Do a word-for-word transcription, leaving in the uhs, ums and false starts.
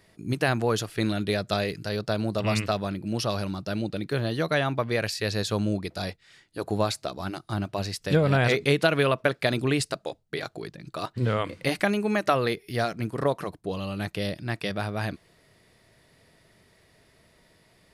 mitään Voice of Finlandia tai, tai jotain muuta vastaavaa mm. niin kuin musaohjelmaa tai muuta, niin kyllä joka jampan vieressä ja se on muukin tai joku vastaava aina, aina basisteilla. Ei, ei tarvitse olla pelkkää niin kuin listapoppia kuitenkaan. Joo. Ehkä niin kuin metalli- ja niin kuin rock-rock puolella näkee, näkee vähän vähemmän.